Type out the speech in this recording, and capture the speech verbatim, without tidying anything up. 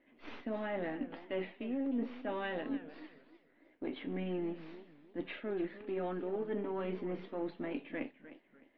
silence. They feel the silence, which means the truth beyond all the noise in this false matrix.